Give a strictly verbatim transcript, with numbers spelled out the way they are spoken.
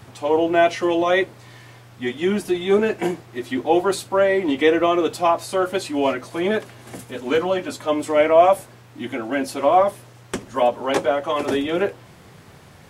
total natural light. You use the unit. If you overspray and you get it onto the top surface, you want to clean it. It literally just comes right off. You can rinse it off, drop it right back onto the unit.